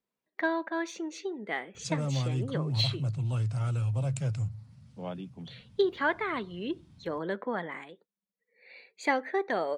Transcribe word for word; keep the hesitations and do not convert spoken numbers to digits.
高高兴兴地向前游去。一条大鱼游了过来，小蝌蚪